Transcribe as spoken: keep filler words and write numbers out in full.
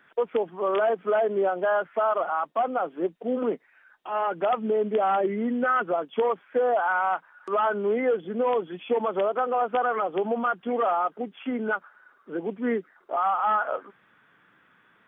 source of lifeline yanga yasara hapana zvekumwe. Uh, government haina zvachose uh, vanhu iye zvino zvishoma zvavakanga vasara nazvo mumatura hakuchina zvekuti uh, uh,